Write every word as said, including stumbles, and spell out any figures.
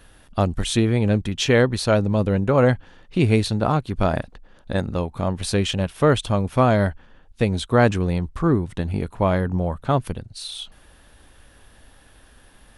On perceiving an empty chair beside the mother and daughter, he hastened to occupy it, and though conversation at first hung fire, things gradually improved and he acquired more confidence.